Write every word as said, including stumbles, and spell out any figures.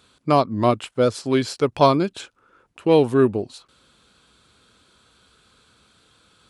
Not much, Vasily Stepanich. Twelve rubles.